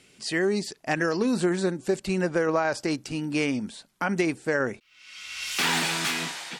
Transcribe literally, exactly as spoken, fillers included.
series and are losers in fifteen of their last eighteen games. I'm Dave Ferry.